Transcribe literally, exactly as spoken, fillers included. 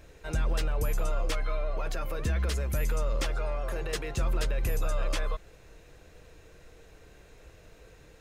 Not when I wake up, wake up. Watch out for jackals and fake up. Cut that bitch off like that cable.